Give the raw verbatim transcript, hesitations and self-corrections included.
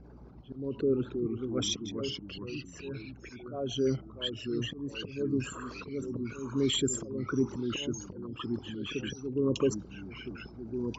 że motor do właściciela piłkarzy musieli z powodów w mieście z falą krytyczną przez ogólnopolską